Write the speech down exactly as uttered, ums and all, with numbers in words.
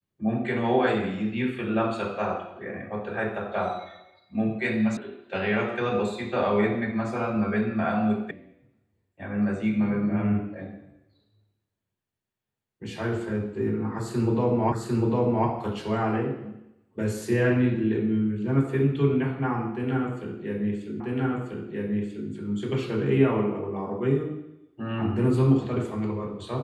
ممكن هو يضيف اللمسة بتاعته، يعني يحط الحتّة بتاعته، ممكن مثلًا تغييرات كده بسيطة أو يدمج مثلًا ما بين مقام والتاني، يعمل مزيج ما بين مقام إمم. والتاني. مش عارف ت حاسس الموضوع مع حاسس الموضوع معقّد شوية عليّا، بس يعني ال اللي أنا فهمته إن إحنا عندنا في ال يعني في عندنا في ال يعني في ال في الموسيقى الشرقية أو ال أو العربية، إمم. عندنا نظام مختلف عن الغرب، صح؟